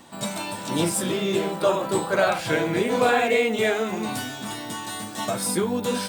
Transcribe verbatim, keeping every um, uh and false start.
Несли торт, украшенный вареньем, повсюду